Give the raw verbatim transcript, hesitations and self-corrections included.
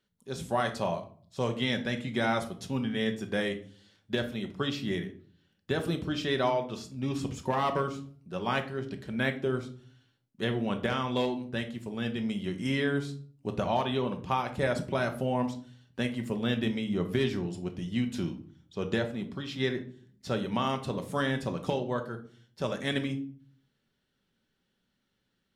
It's Fright Talk. So again, thank you guys for tuning in today. Definitely appreciate it. Definitely appreciate all the new subscribers, the likers, the connectors, everyone downloading. Thank you for lending me your ears with the audio and the podcast platforms. Thank you for lending me your visuals with the YouTube. So definitely appreciate it. Tell your mom, tell a friend, tell a coworker, tell an enemy.